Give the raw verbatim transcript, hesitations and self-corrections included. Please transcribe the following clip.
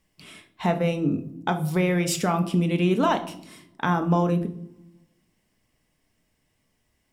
having a very strong community like uh, Māori